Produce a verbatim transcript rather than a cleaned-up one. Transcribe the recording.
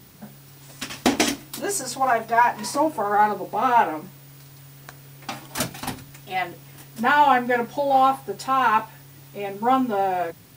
This is what I've gotten so far out of the bottom. And now I'm going to pull off the top and run the